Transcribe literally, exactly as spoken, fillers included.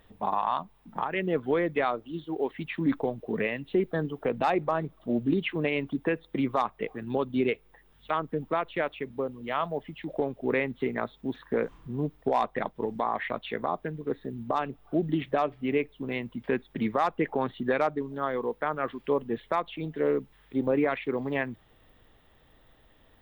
ba, are nevoie de avizul Oficiului Concurenței pentru că dai bani publici unei entități private, în mod direct. S-a întâmplat ceea ce bănuiam, Oficiul Concurenței ne-a spus că nu poate aproba așa ceva pentru că sunt bani publici dați direct unei entități private, considerat de Uniunea Europeană ajutor de stat și intră Primăria și România în